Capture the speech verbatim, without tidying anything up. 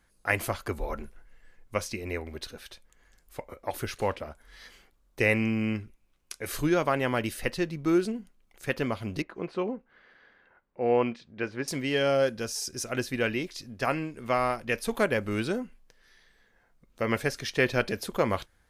einfach geworden, was die Ernährung betrifft. Auch für Sportler. Denn früher waren ja mal die Fette die Bösen. Fette machen dick und so. Und das wissen wir, das ist alles widerlegt. Dann war der Zucker der Böse, weil man festgestellt hat, der Zucker macht